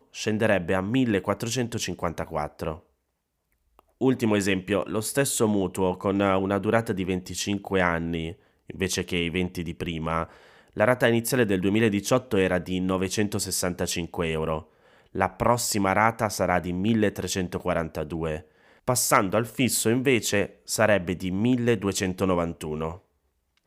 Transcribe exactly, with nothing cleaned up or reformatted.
scenderebbe a millequattrocentocinquantaquattro. Ultimo esempio, lo stesso mutuo con una durata di venticinque anni invece che i venti di prima, la rata iniziale del duemiladiciotto era di novecentosessantacinque euro, la prossima rata sarà di milletrecentoquarantadue, passando al fisso invece sarebbe di milleduecentonovantuno.